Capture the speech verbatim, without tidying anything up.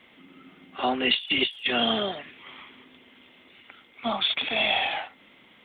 Honesty is John. Most fair.